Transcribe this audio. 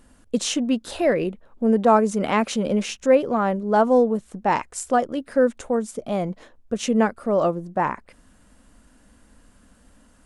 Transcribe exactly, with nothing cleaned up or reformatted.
It should be carried when the dog is in action in a straight line level with the back, slightly curved towards the end, but should not curl over the back.